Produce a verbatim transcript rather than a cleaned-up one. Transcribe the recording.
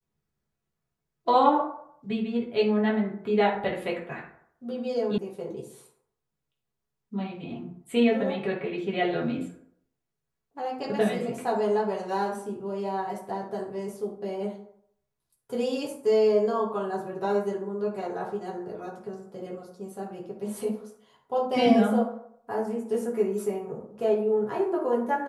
o vivir en una mentira perfecta. Vivir en una mentira feliz. Muy bien. Sí, yo también creo que elegiría lo mismo. ¿Para qué me sirve saber la verdad si voy a estar tal vez súper triste, no, con las verdades del mundo que a la final del rato que nos tenemos, quién sabe qué pensemos? Ponte sí, ¿no? eso, has visto eso que dicen, que hay un, hay un documental